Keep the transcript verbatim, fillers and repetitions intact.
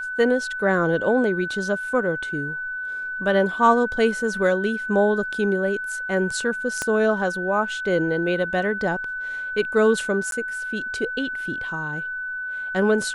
thinnest ground it only reaches a foot or two, but in hollow places where leaf mold accumulates and surface soil has washed in and made a better depth, it grows from six feet to eight feet high. And when